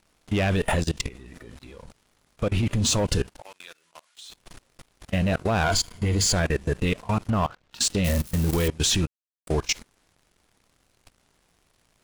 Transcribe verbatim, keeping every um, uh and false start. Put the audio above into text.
The abbot hesitated a good deal, but he consulted all the other monks, and at last they decided that they ought not to stand in the way of Basilisc's fortune.